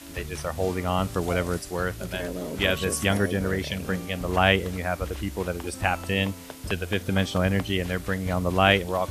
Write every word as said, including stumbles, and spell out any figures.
They just are holding on for whatever it's worth. And then you have this younger generation bringing in the light, and you have other people that are just tapped in to the fifth dimensional energy, and they're bringing on the light, and we're all